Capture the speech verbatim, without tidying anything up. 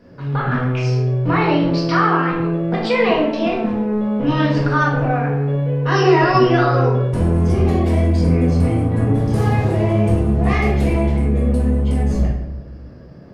Fox. My name's Todd. What's your name, kid? Mine's Copper. I'm Romeo.